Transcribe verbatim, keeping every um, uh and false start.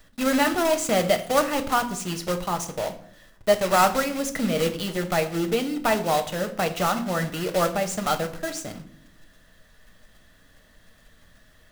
You remember I said that four hypotheses were possible. That the robbery was committed either by Reuben, by Walter, by John Hornby, or by some other person.